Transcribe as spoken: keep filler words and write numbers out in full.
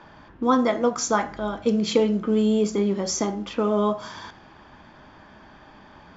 one that looks like uh ancient Greece, then you have central